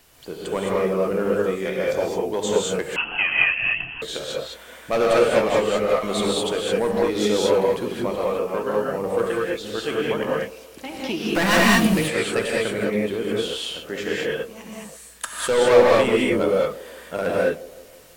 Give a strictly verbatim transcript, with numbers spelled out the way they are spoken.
The twenty eleven or the Wilson picture. Success. Mother Touch Mister Wilson, more please, welcome to the fun of the program. Good morning. Thank you for having me. Thanks for coming into this. Appreciate it. Yes. So, uh, we uh, uh,